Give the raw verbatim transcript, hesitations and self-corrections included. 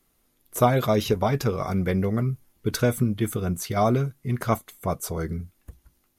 Zahlreiche weitere Anwendungen betreffen Differentiale in Kraftfahrzeugen.